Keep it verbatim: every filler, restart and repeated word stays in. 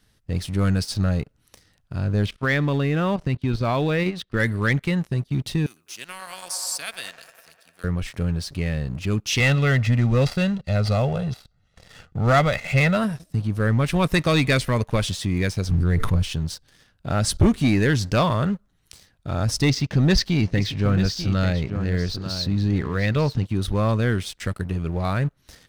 Thanks for joining us tonight. Uh, there's Fran Molino. Thank you as always. Greg Renkin. Thank you too. General seven. Thank you very much for joining us again. Joe Chandler and Judy Wilson, as always. Robert Hanna. Thank you very much. I want to thank all you guys for all the questions too. You guys had some great questions. Uh, Spooky. There's Dawn. Uh, Stacy Comiskey. Thanks for joining us tonight. There's Susie Randall. Thank you as well. There's Trucker David Y.